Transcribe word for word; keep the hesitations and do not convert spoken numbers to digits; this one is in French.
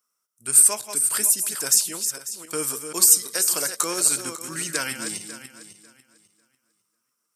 De fortes précipitations peuvent aussi être la cause de pluies d'araignées.